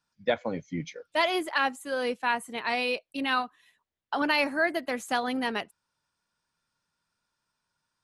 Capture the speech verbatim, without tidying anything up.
definitely the future. That is absolutely fascinating. I, you know, when I heard that they're selling them at